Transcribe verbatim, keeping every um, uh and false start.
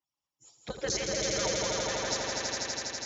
Totes elles no